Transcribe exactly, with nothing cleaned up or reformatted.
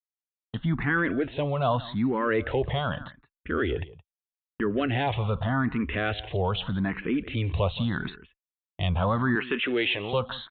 If you parent with someone else, you are a co-parent, period. You're one half of a parenting task force for the next eighteen plus years. And however your situation looks,